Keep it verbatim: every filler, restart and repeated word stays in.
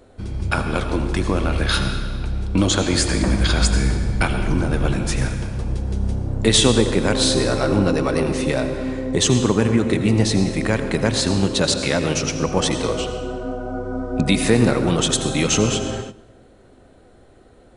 A hablar contigo a la reja. No saliste y me dejaste a la Luna de Valencia. Eso de quedarse a la Luna de Valencia es un proverbio que viene a significar quedarse uno chasqueado en sus propósitos. Dicen algunos estudiosos